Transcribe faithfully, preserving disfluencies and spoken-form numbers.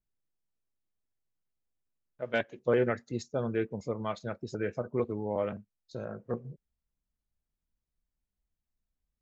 Vabbè, che poi un artista non deve conformarsi, un artista deve fare quello che vuole. Cioè, proprio-